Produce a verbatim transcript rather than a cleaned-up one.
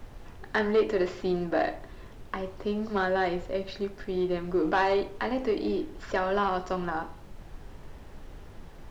I'm late to the scene, but I think mala is actually pretty damn good. But I, I like to eat 小辣 or 中辣.